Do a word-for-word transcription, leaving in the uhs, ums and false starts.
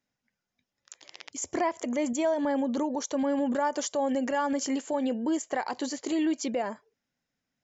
исправь тогда сделай моему другу что моему брату что он играл на телефоне быстро а то застрелю тебя